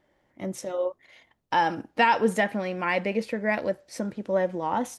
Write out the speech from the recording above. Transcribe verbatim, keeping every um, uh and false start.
And so um, that was definitely my biggest regret with some people I've lost.